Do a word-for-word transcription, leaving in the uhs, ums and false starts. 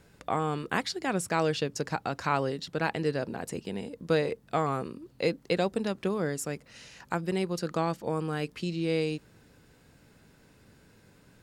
Um, I actually got a scholarship to co- a college, but I ended up not taking it. But um, it, it opened up doors. Like, I've been able to golf on, like, P G A